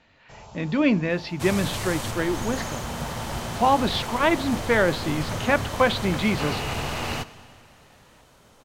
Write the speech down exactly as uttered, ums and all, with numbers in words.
In doing this, he demonstrates great wisdom. While the scribes and Pharisees kept questioning Jesus,